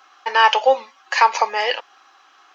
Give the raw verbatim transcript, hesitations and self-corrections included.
Er nahe drum, kam formell